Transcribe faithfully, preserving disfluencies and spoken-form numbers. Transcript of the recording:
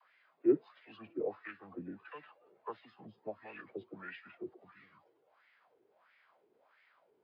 Jetzt, wo sich die Aufregung gelegt hat, lass es uns nochmal etwas gemächlicher probieren.